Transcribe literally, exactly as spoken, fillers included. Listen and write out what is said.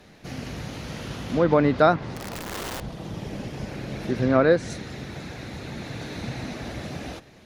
Muy bonita. Sí, señores.